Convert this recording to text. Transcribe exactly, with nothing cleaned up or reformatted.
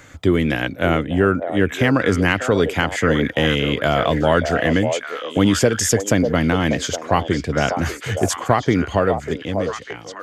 doing that. Uh, your your camera is naturally capturing a uh, a larger image. When you set it to sixteen by nine, it's just cropping to that. It's cropping part of the image out.